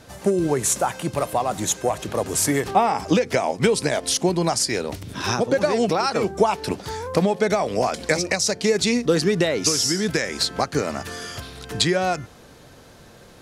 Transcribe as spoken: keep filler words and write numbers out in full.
Pô, está aqui para falar de esporte para você. Ah, legal. Meus netos, quando nasceram? Ah, vou pegar ver, um, claro. Eu tenho quatro. Então vou pegar um. Ó, essa, essa aqui é de... dois mil e dez. dois mil e dez, bacana. Dia